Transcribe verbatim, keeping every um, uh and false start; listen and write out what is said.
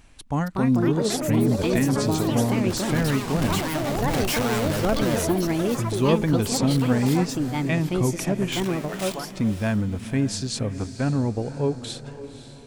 Sparkling little stream that dances along this fairy glen, absorbing the sun rays and coquettishly reflecting them in the faces of the venerable oaks